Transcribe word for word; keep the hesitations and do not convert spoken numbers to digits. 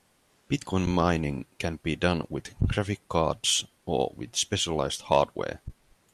Bitcoin mining can be done with graphic cards or with specialized hardware.